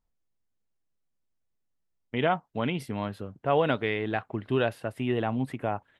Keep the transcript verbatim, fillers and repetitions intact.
Mirá, buenísimo eso. Está bueno que las culturas así de la música